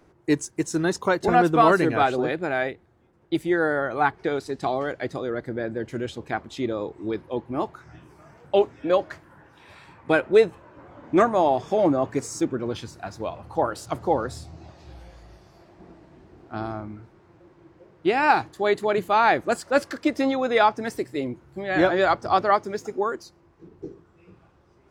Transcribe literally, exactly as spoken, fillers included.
It's it's a nice quiet time in the morning. We're not sponsored, by actually. the way, but I, if you're lactose intolerant, I totally recommend their traditional cappuccino with oat milk. Oat milk. But with normal whole milk, it's super delicious as well. Of course, of course. Um, yeah, twenty twenty-five. Let's let's continue with the optimistic theme. Can we yep. have other optimistic words?